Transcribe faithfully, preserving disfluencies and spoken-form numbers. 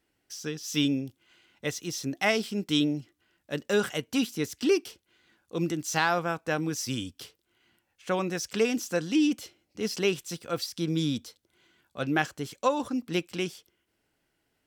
Ze sing, es ist ein Eichending und auch ein tüchtiges Glück um den Zauber der Musik. Schon das kleinste Lied, das legt sich aufs Gemüt und macht dich augenblicklich